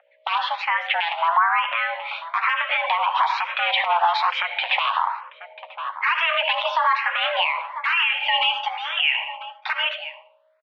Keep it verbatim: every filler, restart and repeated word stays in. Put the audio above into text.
While she chose to write a memoir right now, and how the pandemic has shifted her relationship to travel. Hi, Jamie. Thank you so much for being here. Hi, it's so nice to meet you. Can you do?